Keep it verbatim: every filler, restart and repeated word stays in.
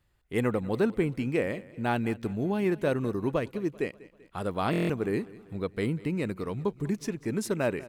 என்னோட முதல் பெயிண்டிங்க நான் நேத்து மூவாயிரத்து அறுநூறு ரூபாய்க்கு வித்தேன். அத வாங்கினவரு உங்க பெயிண்டிங் எனக்கு ரொம்ப பிடிச்சிருக்குன்னு சொன்னாரு.